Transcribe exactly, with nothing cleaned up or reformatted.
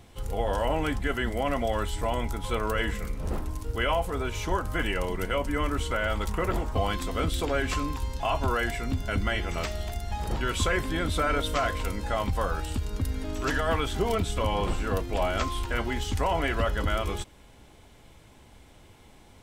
or only giving one or more strong consideration. We offer this short video to help you understand the critical points of installation, operation, and maintenance. Your safety and satisfaction come first. Regardless who installs your appliance, and we strongly recommend a